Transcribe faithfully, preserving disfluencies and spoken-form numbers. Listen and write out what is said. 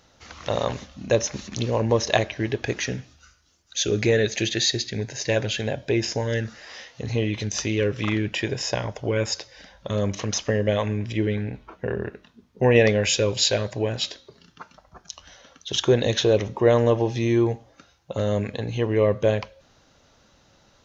Um, that's you know our most accurate depiction. So again, it's just assisting with establishing that baseline. And here you can see our view to the southwest um, from Springer Mountain, viewing or orienting ourselves southwest. So let's go ahead and exit out of ground level view. Um, and here we are back